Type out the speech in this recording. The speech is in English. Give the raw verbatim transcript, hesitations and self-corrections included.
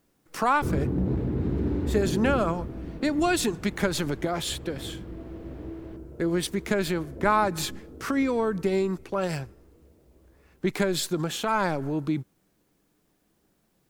Prophet says, no, it wasn't because of Augustus. It was because of God's preordained plan. Because the Messiah will be